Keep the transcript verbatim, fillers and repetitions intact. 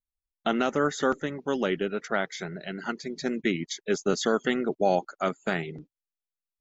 Another surfing-related attraction in Huntington Beach is the Surfing Walk of Fame.